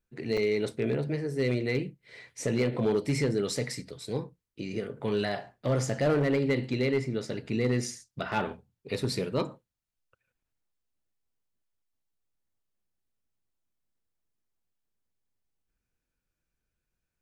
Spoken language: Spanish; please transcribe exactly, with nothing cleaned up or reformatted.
le- los primeros meses de Milei salían como noticias de los éxitos, ¿no? Y dijeron, con la, ahora sacaron la ley de alquileres y los alquileres bajaron. ¿Eso es cierto?